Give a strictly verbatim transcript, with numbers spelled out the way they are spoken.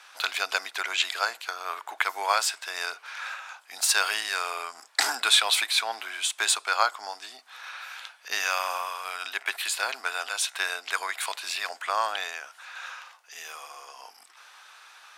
Elle vient de la mythologie grecque. Kookaburra, c'était une série de science-fiction, du space opéra, comme on dit. Et euh, l'épée de cristal, ben là, c'était de l'heroic fantasy en plein. Et, et euh,